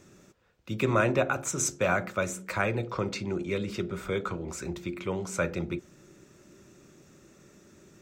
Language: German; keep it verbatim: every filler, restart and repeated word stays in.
Die Gemeinde Atzesberg weist keine kontinuierliche Bevölkerungsentwicklung seit dem Beginn